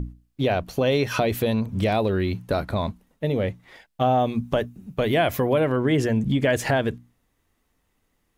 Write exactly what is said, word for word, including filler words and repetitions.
yeah, play hyphen gallery dot com. Anyway, um, but but yeah, for whatever reason, you guys have it